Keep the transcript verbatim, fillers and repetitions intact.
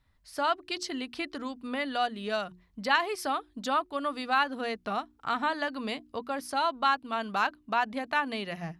सब किछु लिखित रूपमे लऽ लिअ जाहिसँ जँ कोनो विवाद होय तँ अहाँ लगमे ओकर सब बात मानबाक बाध्यता नहि रहय।